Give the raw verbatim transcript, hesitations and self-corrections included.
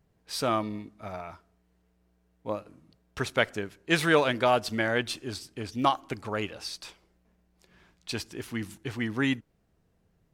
some, uh, well, perspective. Israel and God's marriage is, is not the greatest. Just if we if we read